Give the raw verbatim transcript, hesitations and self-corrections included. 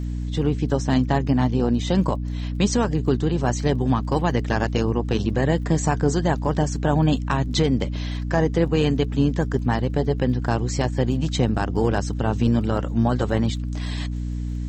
Serviciului fitosanitar Gennady Onișenko. Ministrul Agriculturii Vasile Bumacov a declarat Europei Libere că s-a căzut de acord asupra unei agende care trebuie îndeplinită cât mai repede pentru ca Rusia să ridice embargoul asupra vinurilor moldovenești.